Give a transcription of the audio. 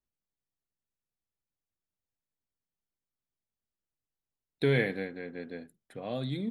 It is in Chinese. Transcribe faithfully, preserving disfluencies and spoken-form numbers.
对对对对对，主要英